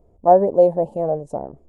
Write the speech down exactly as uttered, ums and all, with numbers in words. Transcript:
Margaret laid her hand on his arm.